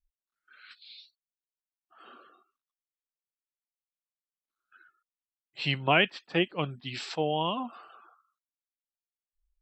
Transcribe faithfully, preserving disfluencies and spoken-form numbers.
He might take on d four.